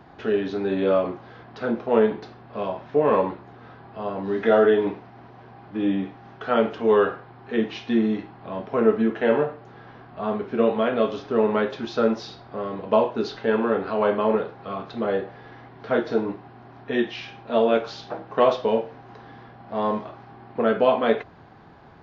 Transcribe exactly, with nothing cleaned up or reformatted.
trees in the um, ten-point uh, forum um, regarding the Contour H D uh, point of view camera. Um, if you don't mind, I'll just throw in my two cents um, about this camera and how I mount it uh, to my Titan H L X crossbow. Um, when I bought my